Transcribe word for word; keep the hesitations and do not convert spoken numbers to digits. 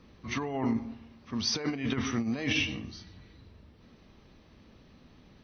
drawn from so many different nations.